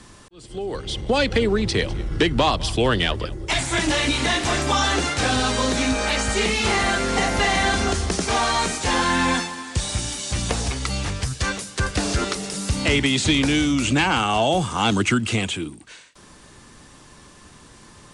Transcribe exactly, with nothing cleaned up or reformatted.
Floors. Why pay retail? Big Bob's Flooring Outlet. Extra ninety-nine point one W X T M F M. A B C News Now, I'm Richard Cantu.